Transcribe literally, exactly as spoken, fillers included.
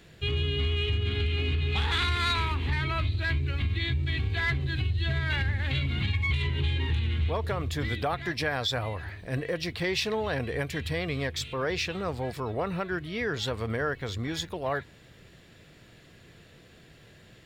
Welcome to the Doctor Jazz Hour, an educational and entertaining exploration of over one hundred years of America's musical art.